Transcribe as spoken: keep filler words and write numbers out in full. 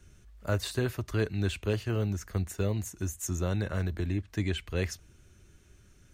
Als stellvertretende Sprecherin des Konzerns ist Susanne eine beliebte Gesprächspartnerin.